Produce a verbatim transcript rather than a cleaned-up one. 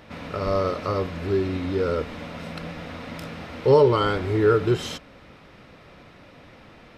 uh, of the uh, oil line here. This